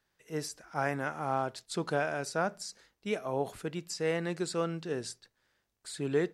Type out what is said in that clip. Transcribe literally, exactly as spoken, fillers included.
ist eine Art Zuckerersatz, die auch für die Zähne gesund ist. Xylit